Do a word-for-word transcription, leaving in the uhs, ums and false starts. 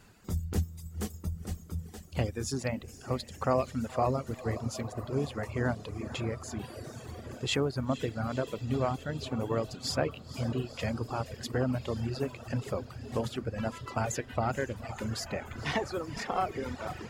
Hey, this is Andy, host of Crawl Up from the Fallout with Raven Sings the Blues right here on W G X Z. The show is a monthly roundup of new offerings from the worlds of psych, indie, jangle pop, experimental music, and folk, bolstered with enough classic fodder to make them stick. That's what I'm talking about.